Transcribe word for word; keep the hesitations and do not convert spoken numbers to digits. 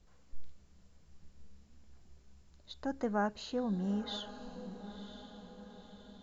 что ты вообще умеешь